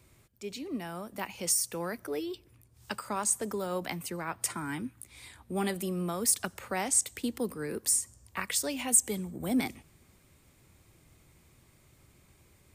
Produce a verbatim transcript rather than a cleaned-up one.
Did you know that historically, across the globe and throughout time, one of the most oppressed people groups actually has been women?